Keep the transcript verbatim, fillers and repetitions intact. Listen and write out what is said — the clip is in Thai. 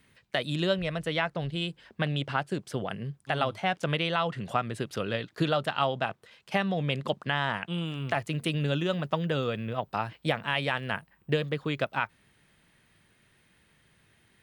แต่อีเรื่องนี้มันจะยากตรงที่มันมีพาร์ทสืบสวนแต่เราแทบจะไม่ได้เล่าถึงความเป็นสืบสวนเลยคือเราจะเอาแบบแค่โมเมนต์กบหน้าแต่จริงๆเนื้อเรื่องมันต้องเดินนึกออกปะอย่างอายันน่ะเดินไปคุยกับอัก